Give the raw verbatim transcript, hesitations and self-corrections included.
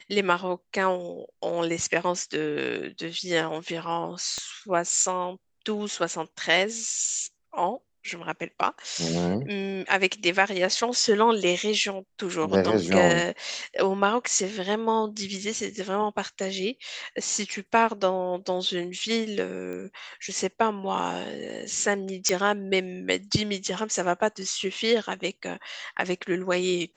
Les Marocains ont, ont l'espérance de, de vie à environ soixante-douze, soixante-treize ans, je me rappelle pas, Mhm. Hum, avec des variations selon les régions toujours. Les Donc, régions, oui. euh, au Maroc, c'est vraiment divisé, c'est vraiment partagé. Si tu pars dans, dans une ville, euh, je sais pas moi, euh, cinq mille dirhams, même dix mille dirhams, ça va pas te suffire avec, euh, avec le loyer.